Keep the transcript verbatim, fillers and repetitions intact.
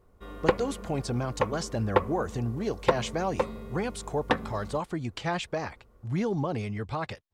But those points amount to less than their worth in real cash value. Ramps corporate cards offer you cash back, real money in your pocket.